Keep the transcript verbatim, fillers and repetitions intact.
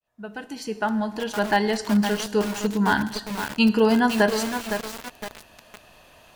Va participar en moltes batalles contra els turcs otomans, incloent el tercer